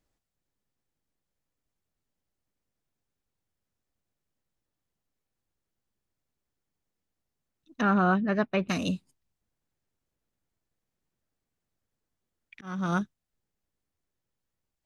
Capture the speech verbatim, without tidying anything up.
อ่าฮะเราจะไปไหนอ่าฮะ